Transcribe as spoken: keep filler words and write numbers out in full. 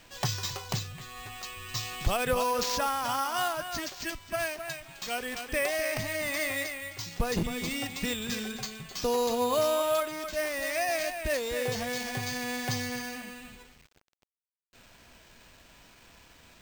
भरोसा जिस पे करते हैं वही दिल तोड़ देते हैं।